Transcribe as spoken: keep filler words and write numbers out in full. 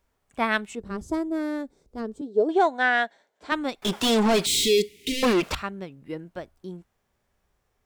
带他们去爬山啊，带他们去游泳啊，他们一定会吃多于他们原本应